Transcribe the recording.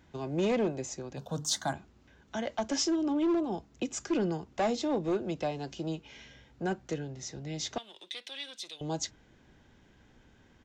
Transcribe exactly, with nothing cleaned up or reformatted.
のが見えるんですよね、こっちから。あれ、私の飲み物いつ来るの、大丈夫みたいな気になってるんですよね。しかも受け取り口でお待ち